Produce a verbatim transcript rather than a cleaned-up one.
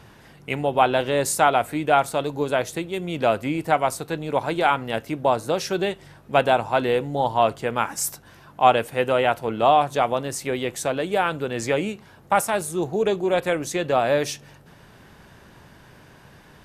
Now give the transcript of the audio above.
این مبلغ سلفی در سال گذشته میلادی توسط نیروهای امنیتی بازداشت شده و در حال محاکمه است. عارف هدایت الله، جوان سی و یک ساله اندونزیایی، پس از ظهور گروه تروریستی داعش